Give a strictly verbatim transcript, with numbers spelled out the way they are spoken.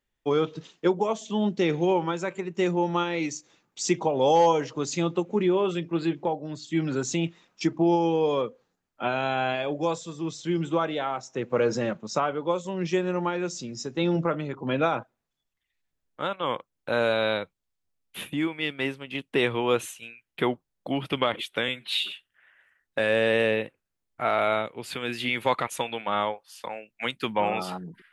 Eu, eu gosto de um terror, mas aquele terror mais psicológico, assim, eu tô curioso, inclusive, com alguns filmes, assim, tipo, uh, eu gosto dos filmes do Ari Aster, por exemplo, sabe? Eu gosto de um gênero mais assim. Você tem um pra me recomendar? Mano, é, filme mesmo de terror, assim, que eu curto bastante. É, a- os filmes de Invocação do Mal são muito bons. Ah,